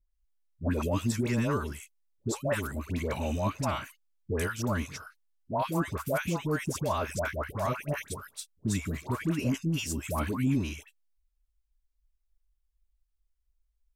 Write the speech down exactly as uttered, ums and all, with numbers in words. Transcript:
We're the ones who get in early, so everyone can get home on time. There's Ranger, offering professional-grade supplies backed by product experts, so you can quickly and easily find what you need.